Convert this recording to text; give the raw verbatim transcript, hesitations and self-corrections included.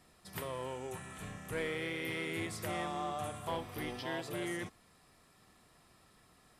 flow. Praise Him, all creatures here.